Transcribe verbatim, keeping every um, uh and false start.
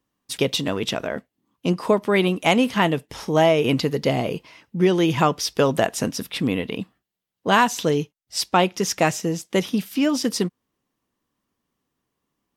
to get to know each other. Incorporating any kind of play into the day really helps build that sense of community. Lastly, Spike discusses that he feels it's important